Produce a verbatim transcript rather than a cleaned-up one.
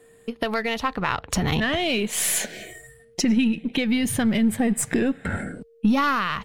that we're going to talk about tonight. Nice. Did he give you some inside scoop? Yeah.